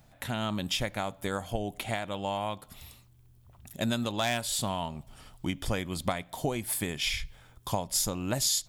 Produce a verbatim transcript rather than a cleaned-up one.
com and check out their whole catalog. And then the last song we played was by Koi Fish called Celeste.